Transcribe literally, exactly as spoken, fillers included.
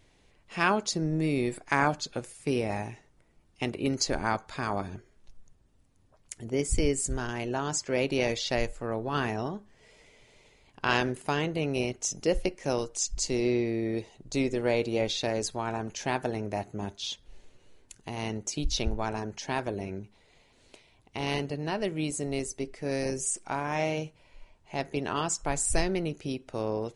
How to move out of fear and into our power. This is my last radio show for a while. I'm finding it difficult to do the radio shows while I'm traveling that much and teaching while I'm traveling. And another reason is because I have been asked by so many people